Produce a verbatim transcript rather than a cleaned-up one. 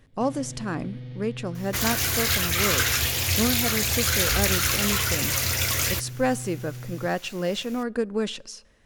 All this time, Rachel had not spoken a word, nor had her sister uttered anything expressive of congratulation or good wishes.